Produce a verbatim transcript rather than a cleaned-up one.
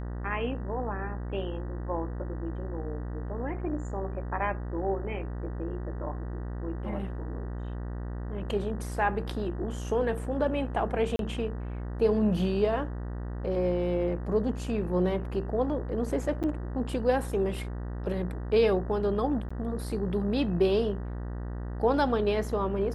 Aí vou lá, atendo, volto pra dormir de novo. Então não é aquele sono reparador, né, que você deita, dorme oito horas É, por noite. é que a gente sabe que o sono é fundamental para a gente ter um dia é, produtivo, né? Porque quando, eu não sei se é con- contigo é assim, mas, por exemplo, eu, quando eu não consigo dormir bem, quando amanhece, eu amanheço